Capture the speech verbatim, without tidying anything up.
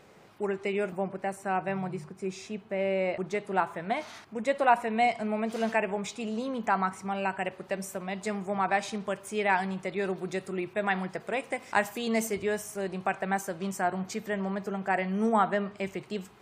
Ulterior vom putea să avem o discuție și pe bugetul A F M. Bugetul A F M, în momentul în care vom ști limita maximală la care putem să mergem, vom avea și împărțirea în interiorul bugetului pe mai multe proiecte. Ar fi neserios din partea mea să vin să arunc cifre în momentul în care nu avem efectiv